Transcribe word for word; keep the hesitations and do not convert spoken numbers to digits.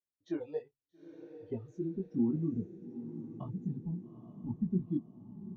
Gas cylinder ചോരുന്നുണ്ട്. അത് ചിലപ്പം പൊട്ടിത്തെറിക്കും.